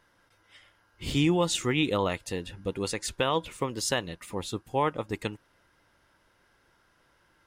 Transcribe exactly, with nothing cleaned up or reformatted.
He was re-elected but was expelled from the Senate for support of the Confederate.